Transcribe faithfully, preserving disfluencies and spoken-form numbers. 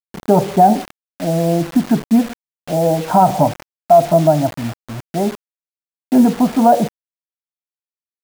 dikdörtgen e, küçük bir e, karton. Kartondan yapılmış bir şey. Şimdi pusula